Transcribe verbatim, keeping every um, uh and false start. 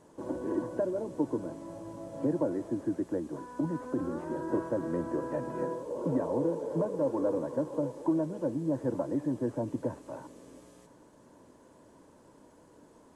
Tardará un poco más. Herbal Essences de Claydol, una experiencia totalmente orgánica. Y ahora, manda a volar a la caspa con la nueva línea Herbal Essences Anticaspa.